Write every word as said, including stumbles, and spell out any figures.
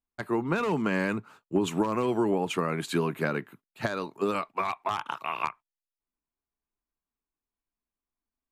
Sacramento man was run over while trying to steal a cattle. cattle